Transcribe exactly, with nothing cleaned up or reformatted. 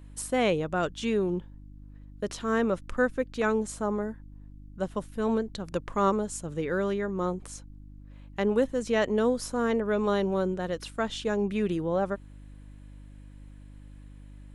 say about June, the time of perfect young summer, the fulfillment of the promise of the earlier months, and with as yet no sign to remind one that its fresh young beauty will ever